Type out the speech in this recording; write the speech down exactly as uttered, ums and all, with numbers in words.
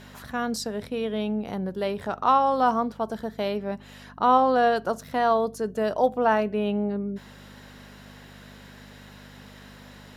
Afghaanse regering en het leger alle handvatten gegeven. Alle dat geld, de opleiding.